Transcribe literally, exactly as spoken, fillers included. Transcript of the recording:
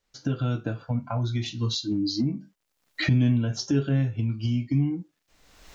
letztere davon ausgeschlossen sind, können letztere hingegen